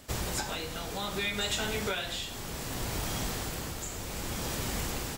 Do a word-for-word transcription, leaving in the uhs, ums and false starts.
That's why you don't want very much on your brush.